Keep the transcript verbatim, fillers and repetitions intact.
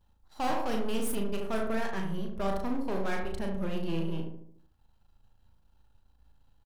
সসৈন্যে চীনদেশৰ পৰা আহি প্ৰথম সৌমাৰ পীঠত ভৰি দিয়েহি।